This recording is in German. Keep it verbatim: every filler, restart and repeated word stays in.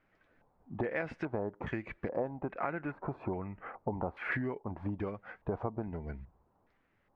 Der Erste Weltkrieg beendet alle Diskussionen um das Für und Wider der Verbindungen.